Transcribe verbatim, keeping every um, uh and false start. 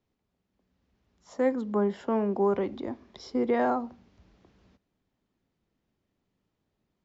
секс в большом городе сериал